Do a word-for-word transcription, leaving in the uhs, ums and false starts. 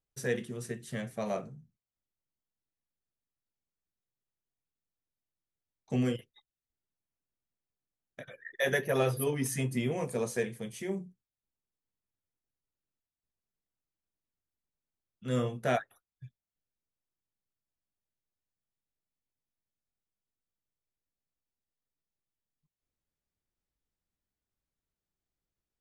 série que você tinha falado? Como é é daquelas Zoey cento e um, aquela série infantil? Não, tá.